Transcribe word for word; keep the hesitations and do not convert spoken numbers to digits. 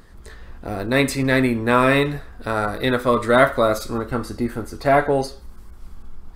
Uh, nineteen ninety-nine uh, N F L draft class when it comes to defensive tackles.